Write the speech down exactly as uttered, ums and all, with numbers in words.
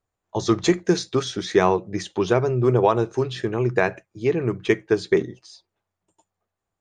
Els objectes d'ús social disposaven d'una bona funcionalitat i eren objectes bells.